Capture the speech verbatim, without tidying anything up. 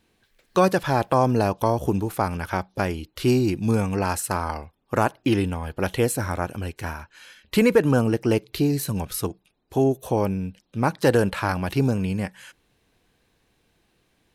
ก็จะพาต้อมแล้วก็คุณผู้ฟังนะครับไปที่เมืองลาซาลรัฐอิลลินอยส์ประเทศสหรัฐอเมริกาที่นี่เป็นเมืองเล็กๆที่สงบสุขผู้คนมักจะเดินทางมาที่เมืองนี้เนี่ย